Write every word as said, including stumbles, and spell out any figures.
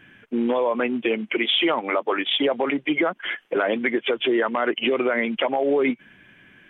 nuevamente en prisión. La policía política, la gente que se hace llamar Jordan en Camagüey,